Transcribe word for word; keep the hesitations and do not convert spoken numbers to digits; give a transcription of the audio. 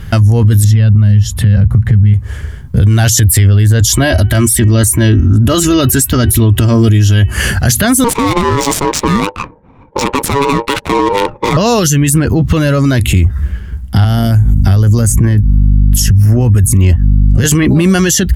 a vôbec žiadne ešte ako keby naše civilizačné a tam si vlastne dosť veľa cestovateľov to hovorí, že až tam som Ó, že my sme úplne rovnakí. A, ale vlastne vôbec nie. Vieš, my, my máme všetky